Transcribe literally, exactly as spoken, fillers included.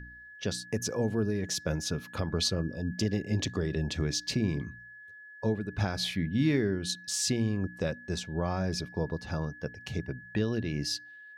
Just it's overly expensive, cumbersome, and didn't integrate into his team. Over the past few years, seeing that this rise of global talent, that the capabilities